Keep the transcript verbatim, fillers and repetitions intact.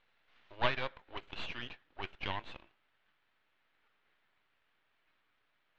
Light up with the street with Johnson.